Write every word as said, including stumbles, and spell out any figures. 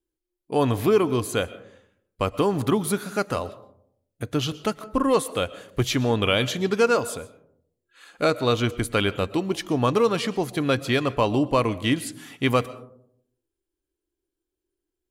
Он выругался, потом вдруг захохотал. Это же так просто! Почему он раньше не догадался? Отложив пистолет на тумбочку, Монро нащупал в темноте на полу пару гильз и вот...